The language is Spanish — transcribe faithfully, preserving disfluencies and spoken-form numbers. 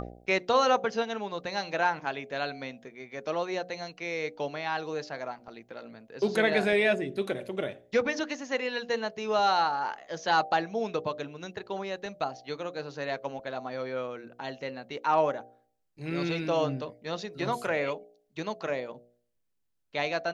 que todas las personas en el mundo tengan granja, literalmente, que, que todos los días tengan que comer algo de esa granja, literalmente. Eso ¿Tú crees sería... que sería así? ¿Tú crees? ¿Tú crees? Yo pienso que esa sería la alternativa, o sea, para el mundo, para que el mundo entre comillas esté en paz. Yo creo que eso sería como que la mayor alternativa. Ahora, mm, yo no soy tonto, yo no, soy, yo no, no creo, yo no creo que haya tan